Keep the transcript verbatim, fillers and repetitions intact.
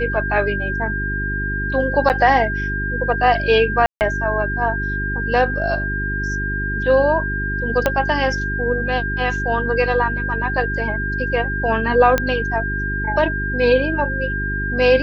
पता भी नहीं था। तुमको पता है तुमको पता है एक बार ऐसा हुआ था, मतलब अ, जो तुमको तो पता है स्कूल में फोन वगैरह लाने मना करते हैं, ठीक है, फोन अलाउड नहीं था, पर मेरी मम्मी मेरी